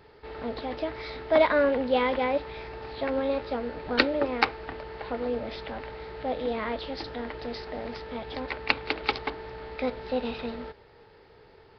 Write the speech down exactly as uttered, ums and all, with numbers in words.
on Kyoto. But um, yeah, guys. So when it's um, well, I'm gonna probably restart. But yeah, I just stopped this guy's pet shop. Good citizen.